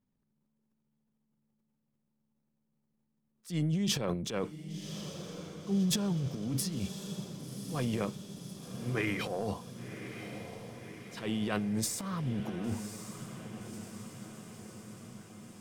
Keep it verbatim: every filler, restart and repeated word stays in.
戰於長勺，公將鼓之，謂曰：未可。齊人三鼓。